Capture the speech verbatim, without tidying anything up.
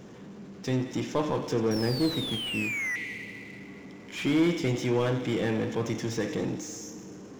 twenty-fourth October nineteen fifty-three, three twenty-one p m and forty-two seconds.